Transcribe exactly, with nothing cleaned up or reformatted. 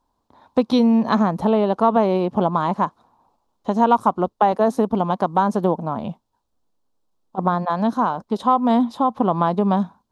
ไปกินอาหารทะเลแล้วก็ไปผลไม้ค่ะถ้าถ้าเราขับรถไปก็ซื้อผลไม้กลับบ้านสะดวกหน่อยประมาณนั้นนะคะคือชอบไหมชอบผลไม้ด้วยไหม